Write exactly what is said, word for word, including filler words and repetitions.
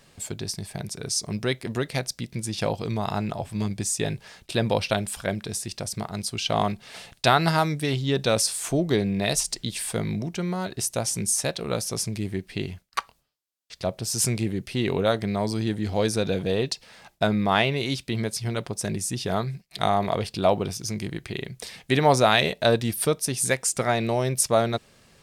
für Disney-Fans ist. Und Brick, Brickheads bieten sich ja auch immer an, auch wenn man ein bisschen Klemmbaustein fremd ist, sich das mal anzuschauen. Dann haben wir hier das Vogelnest. Ich vermute mal, ist das ein Set oder ist das ein G W P? Ich glaube, das ist ein G W P, oder? Genauso hier wie Häuser der Welt. Äh, meine ich, bin ich mir jetzt nicht hundertprozentig sicher, ähm, aber ich glaube, das ist ein G W P. Wie dem auch sei, äh, die vierzig sechs drei neun zweihundert